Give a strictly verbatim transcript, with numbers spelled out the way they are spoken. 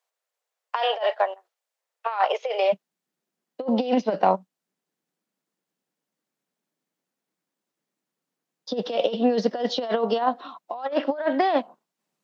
अंदर करना, हाँ इसीलिए। तो गेम्स बताओ। ठीक है, एक म्यूजिकल चेयर हो गया और एक वो रख दे